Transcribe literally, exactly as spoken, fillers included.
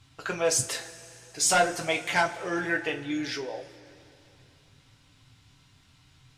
Alchemist decided to make camp earlier than usual.